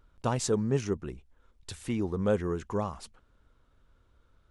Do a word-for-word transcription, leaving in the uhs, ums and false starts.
die so miserably to feel the murderer's grasp.